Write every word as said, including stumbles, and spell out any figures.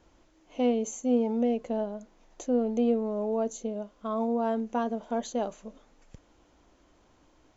Hey Siri, make to live watch on one but herself.